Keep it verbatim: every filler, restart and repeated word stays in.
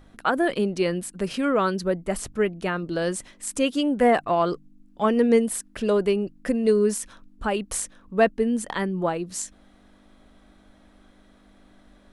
Other Indians, the Hurons were desperate gamblers, staking their all: ornaments, clothing, canoes, pipes, weapons, and wives.